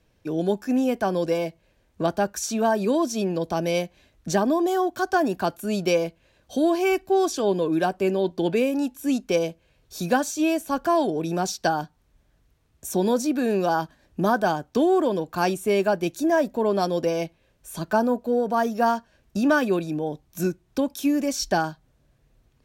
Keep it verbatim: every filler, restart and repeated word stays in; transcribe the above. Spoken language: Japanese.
重く見えたので、私は用心のため、蛇の目を肩に担いで、砲兵交渉の裏手の土塀について、東へ坂を降りました。その時分は、まだ道路の改正ができない頃なので、坂の勾配が今よりもずっと急でした。